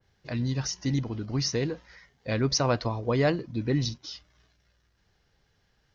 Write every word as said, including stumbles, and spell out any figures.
à l'Université libre de Bruxelles et à l'Observatoire royal de Belgique.